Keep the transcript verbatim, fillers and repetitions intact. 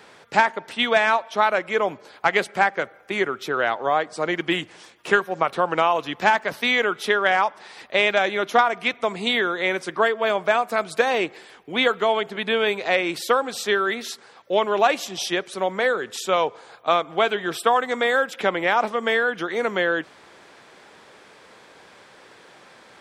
pack a pew out, try to get them, I guess pack a theater chair out, right? So I need to be careful with my terminology. Pack a theater chair out and, uh, you know, try to get them here. And it's a great way. On Valentine's Day, we are going to be doing a sermon series on relationships and on marriage. So uh, whether you're starting a marriage, coming out of a marriage, or in a marriage,